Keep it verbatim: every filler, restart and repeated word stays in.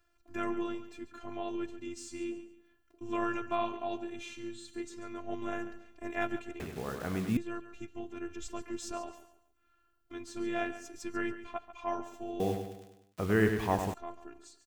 they're willing to come all the way to D C, learn about all the issues facing on the homeland, and advocating for it. I mean, these are people that are just like yourself. And so, yeah, it's, it's a very po- powerful, a very powerful conference.